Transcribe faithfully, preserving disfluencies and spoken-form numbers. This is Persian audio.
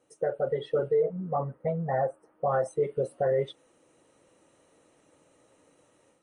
استفاده شده ممکن است باعث گسترش